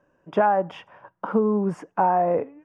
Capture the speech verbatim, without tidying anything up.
judge whose uh,